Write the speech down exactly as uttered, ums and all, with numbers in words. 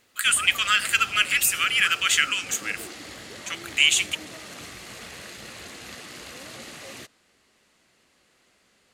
Bakıyorsun Nikon arkada bunların hepsi var. Yine de başarılı olmuş bu herif. Çok değişik.